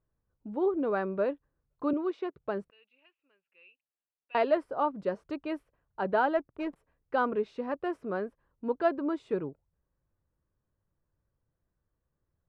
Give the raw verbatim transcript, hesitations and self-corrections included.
وُہ نومبر کُنوُہ شیتھ پنژتأجی ہَس منٛز گٔیۍ پیلس آف جسٹسکِس عدالت کِس کمرٕ شےٚ ہتھس منٛز مُقدمہٕ شروٗع۔